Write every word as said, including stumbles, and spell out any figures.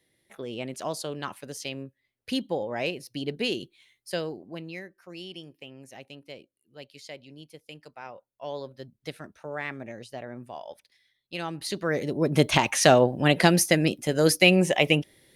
And it's also not for the same people, right? It's B two B. So when you're creating things, I think that, like you said, you need to think about all of the different parameters that are involved. You know, I'm super with the tech. So when it comes to me to those things, I think